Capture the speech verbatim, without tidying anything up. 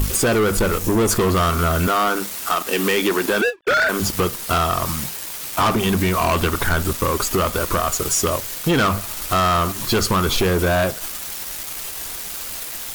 et cetera, et cetera. The list goes on and on. Um, it may get redundant, but um, I'll be interviewing all different kinds of folks throughout that process. So, you know, um, just wanted to share that.